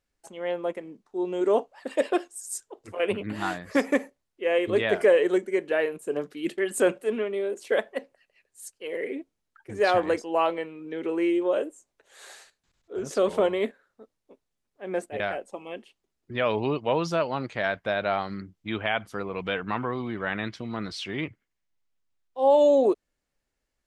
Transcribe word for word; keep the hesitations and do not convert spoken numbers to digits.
and he ran like a pool noodle. It was so funny. Nice. Yeah, he looked yeah. like a he looked like a giant centipede or something when he was trying. It was scary because how like long and noodly he was. It was That's so cool. funny. I miss that yeah. cat so much. Yo, who, what was that one cat that um you had for a little bit? Remember when we ran into him on the street? Oh,